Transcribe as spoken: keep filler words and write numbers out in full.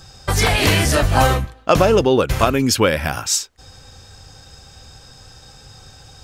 Tears of Hope. Available at Bunnings Warehouse.